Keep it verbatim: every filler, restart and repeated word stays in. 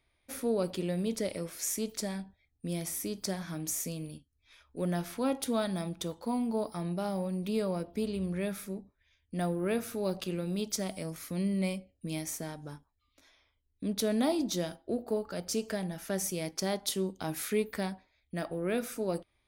urefu wa kilomita elfu sita mia sita hamsini. Unafuatwa na mto Kongo ambao ndio wa pili mrefu na urefu wa kilomita elfu nne mia saba. Mto Niger uko katika nafasi ya tatu Afrika na urefu wa